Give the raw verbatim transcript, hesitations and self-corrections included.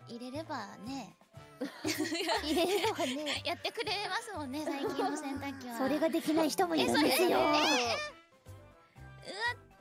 入れればね入れればねやってくれますもんね、最近の洗濯機は。それができない人もいるんですよ。え、それ、えー、うわ